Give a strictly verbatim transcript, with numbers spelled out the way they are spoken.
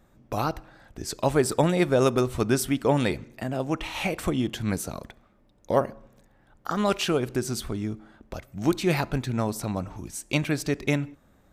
But this offer is only available for this week only, and I would hate for you to miss out. Or, I'm not sure if this is for you, but would you happen to know someone who is interested in